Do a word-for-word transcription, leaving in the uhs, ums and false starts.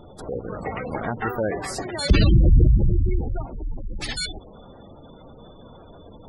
After effects.